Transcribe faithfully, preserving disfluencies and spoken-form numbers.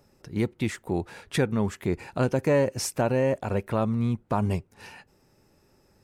jeptišku, černoušky, ale také staré reklamní pany.